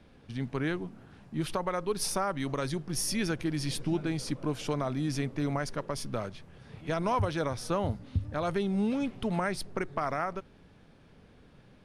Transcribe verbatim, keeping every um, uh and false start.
de emprego. E os trabalhadores sabem, o Brasil precisa que eles estudem, se profissionalizem, tenham mais capacidade. E a nova geração, ela vem muito mais preparada.